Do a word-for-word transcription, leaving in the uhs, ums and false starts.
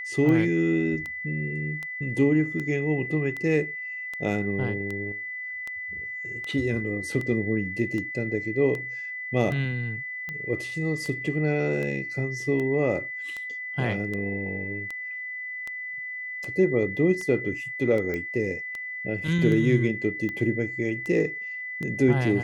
そうはい。いう、うん、動力源を求めて、あはい。の、き、あの、外の方に出ていったんだけど、まうあ、ん。私の率直な感想は、あはい。の、例えばドイツだとヒトラーがいて、あうヒトラー・ユーゲンん。トっていう取り巻きがいて、ドイツをはい。